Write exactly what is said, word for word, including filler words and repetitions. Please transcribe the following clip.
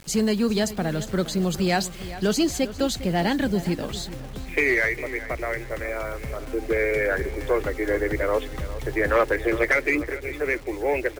De lluvias para los próximos días, los insectos quedarán reducidos. Sí, ahir mateix parlàvem també amb els d'agricultors d'aquí de Vinaròs, que diuen, no, la presencia, encara tenim presencia de pulgón, que